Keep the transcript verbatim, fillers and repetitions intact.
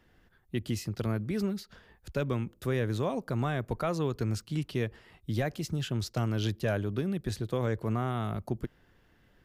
якийсь інтернет-бізнес, в тебе твоя візуалка має показувати, наскільки якіснішим стане життя людини після того, як вона купить